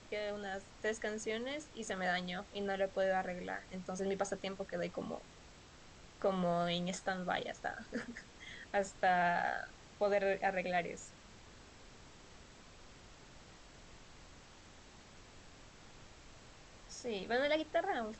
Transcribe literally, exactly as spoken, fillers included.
que unas tres canciones y se me dañó y no lo he podido arreglar. Entonces mi pasatiempo quedó como, como en stand-by hasta, hasta poder arreglar eso. Sí, bueno, la guitarra